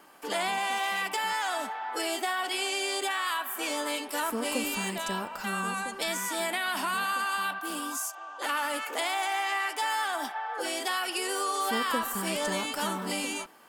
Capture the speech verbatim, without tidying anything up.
Let go. Without it, I'm feeling complete. Vocal five dot com. Missing a heart piece. Like let go. Without you, I'm feeling complete.